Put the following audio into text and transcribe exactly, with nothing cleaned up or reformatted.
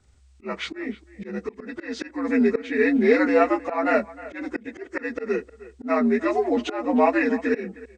லக்ஷ்மி, எனக்கு பிடித்த இசைக்குழுவின் நிகழ்ச்சியை நேரடியாக காண எனக்கு டிக்கெட் கிடைத்தது. நான் மிகவும் உற்சாகமாக இருக்கிறேன்.